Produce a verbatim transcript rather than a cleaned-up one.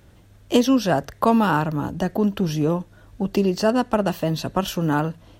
És usat com a arma de contusió utilitzada per defensa personal